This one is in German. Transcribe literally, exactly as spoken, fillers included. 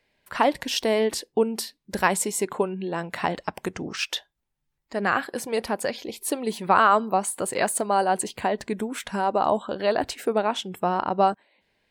kalt gestellt und dreißig Sekunden lang kalt abgeduscht. Danach ist mir tatsächlich ziemlich warm, was das erste Mal, als ich kalt geduscht habe, auch relativ überraschend war, aber